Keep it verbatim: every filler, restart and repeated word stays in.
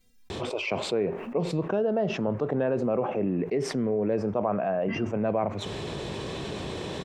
الرخصه الشخصيه، رخصه القياده ماشي منطقي ان انا لازم اروح القسم ولازم طبعا يشوف ان انا بعرف اسوق